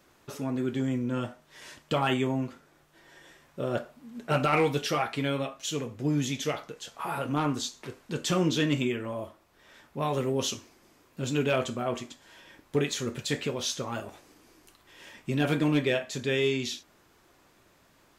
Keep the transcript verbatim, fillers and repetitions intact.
The one they were doing, uh, Die Young, uh, and that other track, you know, that sort of bluesy track. That's ah man, the, the, the tones in here are, well, they're awesome. There's no doubt about it. But it's for a particular style. You're never going to get today's